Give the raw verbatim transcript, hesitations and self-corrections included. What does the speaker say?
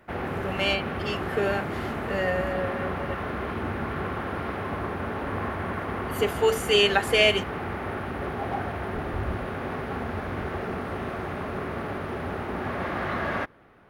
Romantic, eh, se fosse la serie